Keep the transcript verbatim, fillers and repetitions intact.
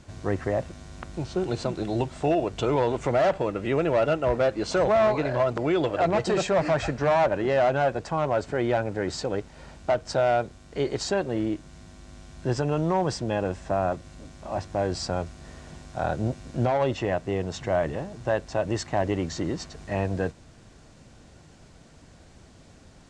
recreated. And certainly something to look forward to, or from our point of view anyway. I don't know about yourself. Well, you're getting behind the wheel of it. I'm again. not too sure if I should drive it. Yeah, I know at the time I was very young and very silly, but uh, it, it certainly, there's an enormous amount of, uh, I suppose, uh, uh, knowledge out there in Australia that uh, this car did exist, and that